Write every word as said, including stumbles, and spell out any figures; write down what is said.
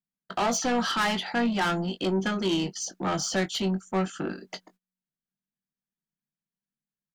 also hide her young in the leaves while searching for food.